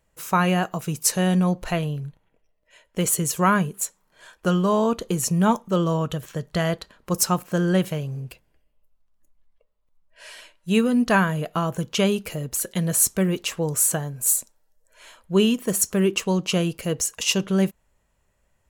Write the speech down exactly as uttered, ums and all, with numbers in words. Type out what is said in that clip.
fire of eternal pain. This is right. The Lord is not the Lord of the dead, but of the living. You and I are the Jacobs in a spiritual sense. We, the spiritual Jacobs, should live